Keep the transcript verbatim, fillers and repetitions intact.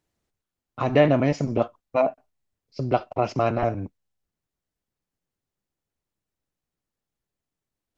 Ada namanya seblak pra- seblak prasmanan.